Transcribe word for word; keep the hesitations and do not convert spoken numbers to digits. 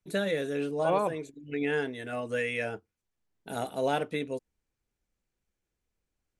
I tell you, there's a lot oh. of things going on. You know, they uh, uh, a lot of people